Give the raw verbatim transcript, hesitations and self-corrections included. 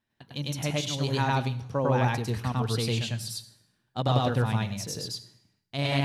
intentionally having proactive conversations about their finances. And